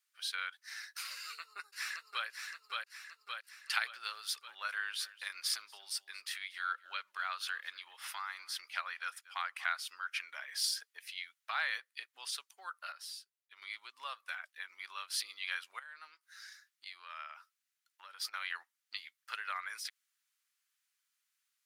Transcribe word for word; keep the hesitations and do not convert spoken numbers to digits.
episode. but but but type those letters and symbols into your web browser and you will find some Cali Death Podcast merchandise. If you buy it, it will support us, and we would love that. And we love seeing you guys wearing them. You uh, let us know you're, you put it on Instagram.